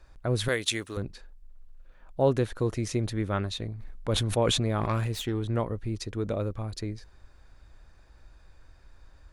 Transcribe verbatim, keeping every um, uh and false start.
I was very jubilant. All difficulties seemed to be vanishing, but unfortunately our history was not repeated with the other parties.